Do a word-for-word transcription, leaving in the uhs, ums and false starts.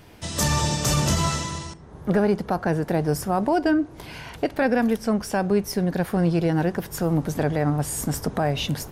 Говорит и показывает Радио Свобода. Это программа «Лицом к событию». У микрофона Елена Рыковцева. Мы поздравляем вас с наступающим